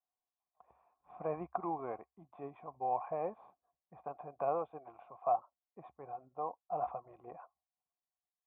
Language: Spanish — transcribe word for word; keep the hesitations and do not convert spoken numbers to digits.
Freddy Krueger y Jason Voorhees están sentados en el sofá, esperando a la familia.